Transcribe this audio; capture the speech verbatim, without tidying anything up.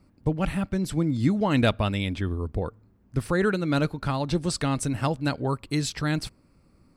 But what happens when you wind up on the injury report? The Froedtert and the Medical College of Wisconsin Health Network is transformed.